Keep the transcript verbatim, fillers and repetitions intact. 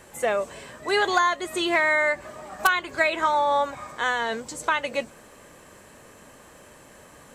So we would love to see her find a great home, um, just find a good